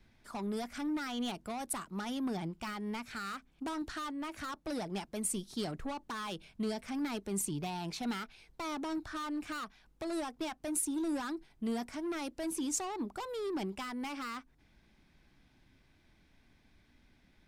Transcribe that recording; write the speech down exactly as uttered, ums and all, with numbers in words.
ของเนื้อข้างในเนี่ยก็จะไม่เหมือนกันนะคะบางพันธุ์นะคะเปลือกเนี่ยเป็นสีเขียวทั่วไปเนื้อข้างในเป็นสีแดงใช่ไหมแต่บางพันธุ์ค่ะเปลือกเนี่ยเป็นสีเหลืองเนื้อข้างในเป็นสีส้มก็มีเหมือนกันนะคะ